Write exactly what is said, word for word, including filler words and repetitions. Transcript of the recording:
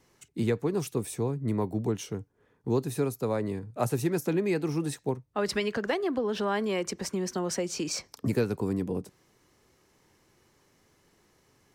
И я понял, что все, не могу больше. Вот и все расставание. А со всеми остальными я дружу до сих пор. А у тебя никогда не было желания, типа, с ними снова сойтись? Никогда такого не было.